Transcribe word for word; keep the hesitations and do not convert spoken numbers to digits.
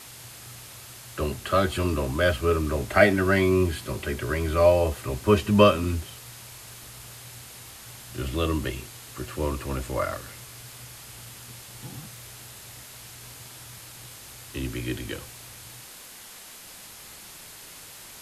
Don't touch them. Don't mess with them. Don't tighten the rings. Don't take the rings off. Don't push the buttons. Just let them be for twelve to twenty-four hours. And you'll be good to go.